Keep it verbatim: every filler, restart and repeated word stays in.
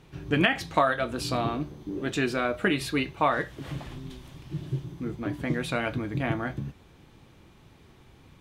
The next part of the song, which is a pretty sweet part, move my finger so I don't have to move the camera,